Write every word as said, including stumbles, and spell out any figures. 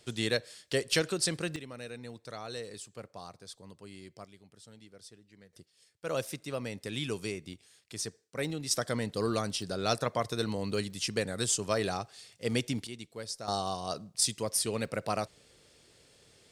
dire che cerco sempre di rimanere neutrale e super partes quando poi parli con persone di diversi reggimenti, però effettivamente lì lo vedi che se prendi un distaccamento, lo lanci dall'altra parte del mondo e gli dici bene adesso vai là e metti in piedi questa situazione preparata